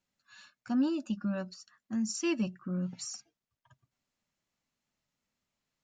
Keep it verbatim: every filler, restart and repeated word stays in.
community groups, and civic groups.